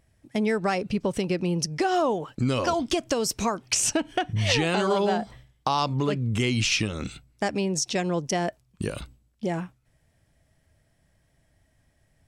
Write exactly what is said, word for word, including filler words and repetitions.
And you're right. People think it means go. No. Go get those parks. General that. obligation. Like, that means general debt. Yeah. Yeah.